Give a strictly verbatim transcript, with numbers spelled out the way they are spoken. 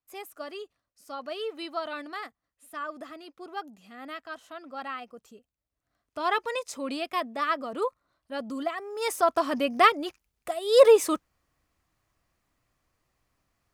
विशेष गरी सबै विवरणमा सावधानीपूर्वक ध्यानाकर्षण गराएको थिएँ, तर पनि छोडिएका दागहरू र धुलाम्य सतह देख्दा निकै रिस उठ्।